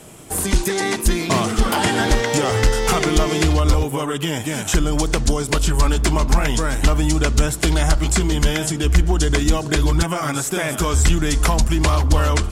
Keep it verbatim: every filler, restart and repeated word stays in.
Uh, yeah, I've been loving you all over again. Yeah. Chilling with the boys, but you run it through my brain. brain. Loving you the best thing that happened to me, man. See the people that they up, they gon' never understand. Cause you, they complete my world.